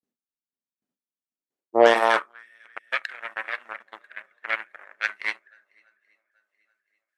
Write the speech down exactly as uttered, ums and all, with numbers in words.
و وفاكر رمضان برضه كان كان في رمضان إيه